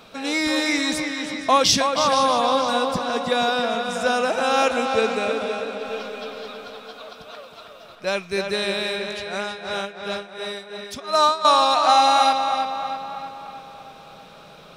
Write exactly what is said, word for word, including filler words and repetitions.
نیست عاشقانت اگر ضرر بده درد دل کردن تو را